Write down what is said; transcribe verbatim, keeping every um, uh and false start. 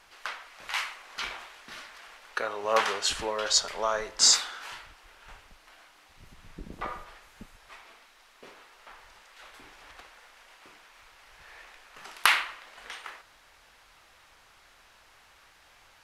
Gotta love those fluorescent lights.